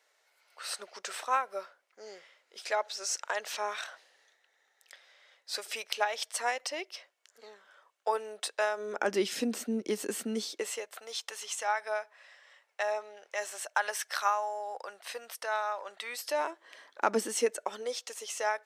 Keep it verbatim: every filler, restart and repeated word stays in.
Das ist eine gute Frage. Hm. Ich glaube, es ist einfach so viel gleichzeitig. Ja. Und ähm, also ich finde es ist nicht, ist jetzt nicht, dass ich sage, ähm, es ist alles grau und finster und düster, aber es ist jetzt auch nicht, dass ich sage,